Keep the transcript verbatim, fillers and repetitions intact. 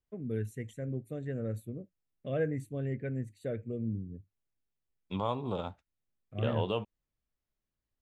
Böyle seksen doksan jenerasyonu halen İsmail Yakan'ın eski şarkılarını dinliyor. Valla. Ya Aynen. o da